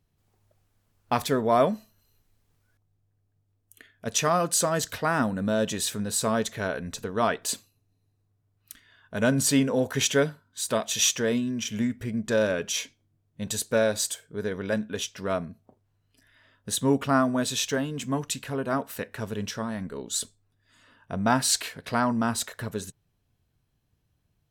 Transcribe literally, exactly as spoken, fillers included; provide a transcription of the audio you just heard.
After a while, a child-sized clown emerges from the side curtain to the right. An unseen orchestra starts a strange looping dirge, interspersed with a relentless drum. The small clown wears a strange multicoloured outfit covered in triangles. A mask, a clown mask, covers the